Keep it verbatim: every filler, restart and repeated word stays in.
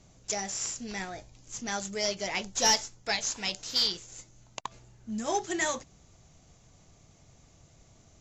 Just smell it. It smells really good. I just brushed my teeth. No, Penelope.